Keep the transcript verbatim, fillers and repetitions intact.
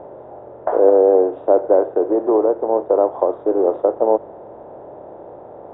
صد درصدی دولت محترم خواسته ریاست ما